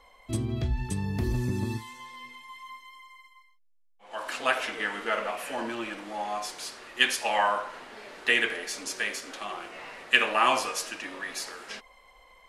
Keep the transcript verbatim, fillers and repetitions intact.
Our collection here, we've got about four million WASPs. It's our database in space and time. It allows us to do research.